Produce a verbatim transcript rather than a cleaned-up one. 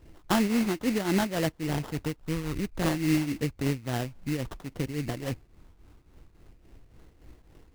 Annyi, hát ugye a megelepülését után öt évvel U S P körülbelül.